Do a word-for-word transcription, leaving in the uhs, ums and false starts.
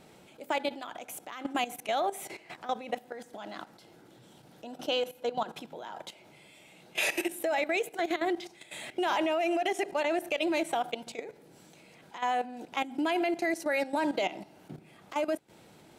If I did not expand my skills, I'll be the first one out, in case they want people out. So I raised my hand, not knowing what, is it, what I was getting myself into. Um, and my mentors were in London. I was